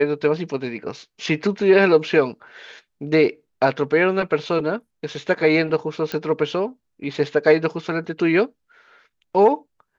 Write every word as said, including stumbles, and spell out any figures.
en temas hipotéticos. Si tú tuvieras la opción de atropellar a una persona que se está cayendo, justo se tropezó y se está cayendo justo delante tuyo, o